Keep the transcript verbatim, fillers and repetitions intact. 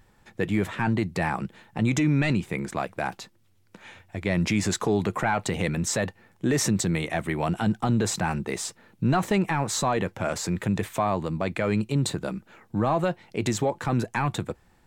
that you have handed down, and you do many things like that." Again, Jesus called the crowd to him and said, "Listen to me, everyone, and understand this. Nothing outside a person can defile them by going into them. Rather, it is what comes out of a